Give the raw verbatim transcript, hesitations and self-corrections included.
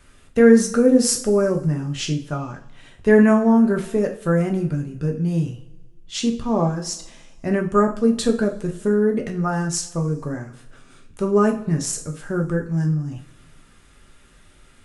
They're as good as spoiled now, she thought. They're no longer fit for anybody but me. She paused and abruptly took up the third and last photograph, the likeness of Herbert Linley.